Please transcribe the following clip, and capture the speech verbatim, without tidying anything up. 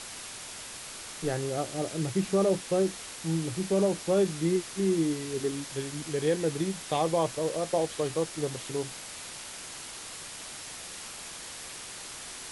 يعني أ- أ- مفيش ولا اوفسايد. مفيش ولا اوفسايد دي لل- لل- لريال مدريد، بتاع اربع اربع اوفسايدات لبرشلونه.